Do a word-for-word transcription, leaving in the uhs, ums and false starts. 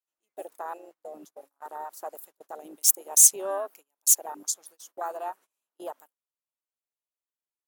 i per tant doncs, bueno, ara s'ha de fer tota la investigació, que ja passarà a Mossos d'Esquadra i a partir